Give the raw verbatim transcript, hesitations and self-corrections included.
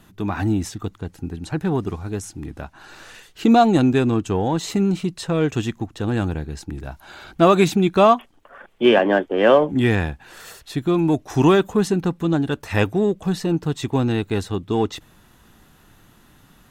또 많이 있을 것 같은데 좀 살펴보도록 하겠습니다. 희망연대노조 신희철 조직국장을 연결하겠습니다. 나와 계십니까? 예, 안녕하세요. 예, 지금 뭐 구로의 콜센터뿐 아니라 대구 콜센터 직원에게서도